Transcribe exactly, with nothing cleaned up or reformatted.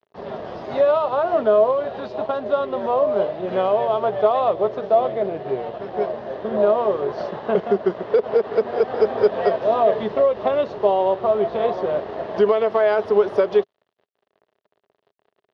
Yeah, I don't know. It just depends on the moment, you know? I'm a dog. What's a dog gonna do? Who knows? Oh, if you throw a tennis ball, I'll probably chase it. Do you mind if I ask what subject?